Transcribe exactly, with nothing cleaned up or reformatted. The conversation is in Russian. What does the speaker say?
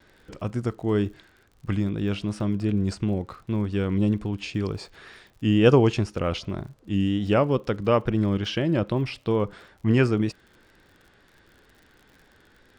А ты такой, блин, я же на самом деле не смог, ну, я, у меня не получилось. И это очень страшно. И я вот тогда принял решение о том, что вне зависимости